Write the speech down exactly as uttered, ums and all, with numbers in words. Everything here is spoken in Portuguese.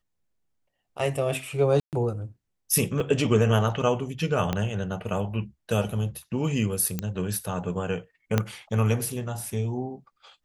Ah, então acho que fica mais de boa, né? Sim, eu digo, ele não é natural do Vidigal, né? Ele é natural do, teoricamente, do Rio, assim, né? Do estado. Agora, eu, não- eu não lembro se ele nasceu.